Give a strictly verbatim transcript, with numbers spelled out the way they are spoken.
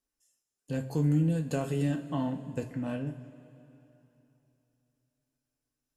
La commune d'Arrien-en-Bethmale